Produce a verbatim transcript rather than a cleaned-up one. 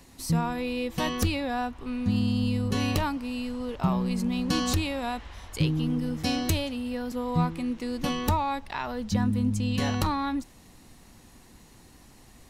Sorry if I tear up. With me, you were younger, you would always make me cheer up. Taking goofy videos while walking through the park, I would jump into your arms.